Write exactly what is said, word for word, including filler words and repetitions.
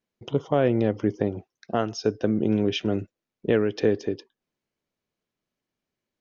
"Simplifying everything," answered the Englishman, irritated.